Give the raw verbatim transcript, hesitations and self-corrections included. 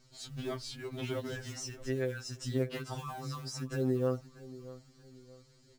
Si bien sûr, jamais. C'était euh, c'était il y a quatre ans, cette année. Hein.